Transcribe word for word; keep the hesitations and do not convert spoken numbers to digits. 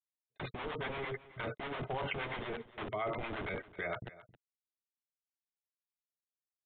Es ist notwendig, dass diese Vorschläge jetzt global umgesetzt werden.